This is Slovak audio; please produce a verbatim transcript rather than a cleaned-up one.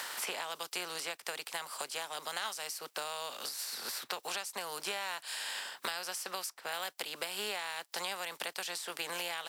alebo tí ľudia, ktorí k nám chodia, lebo naozaj sú to, sú to úžasní ľudia a majú za sebou skvelé príbehy a to nehovorím preto, že sú vinli, ale